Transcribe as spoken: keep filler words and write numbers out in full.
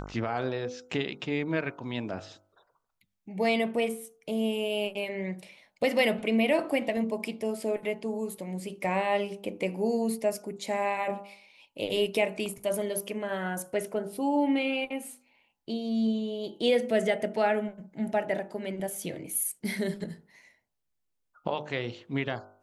festivales. ¿Qué, qué me recomiendas? Bueno, pues, em, pues bueno, primero cuéntame un poquito sobre tu gusto musical, qué te gusta escuchar, eh, qué artistas son los que más pues consumes y, y después ya te puedo dar un, un par de recomendaciones. Ok, mira.